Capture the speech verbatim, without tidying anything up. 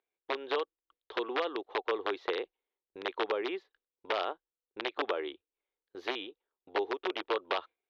পুঞ্জত থলুৱা লোকসকল হৈছে নিকোবাৰিজ বা নিকোবাৰী, যি বহুতো দ্বীপত বাস